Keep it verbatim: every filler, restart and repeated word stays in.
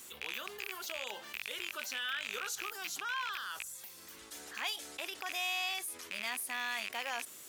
呼んでみましょう。えりこちゃん、よろしくお願いします。はい、えりこです。皆さんいかが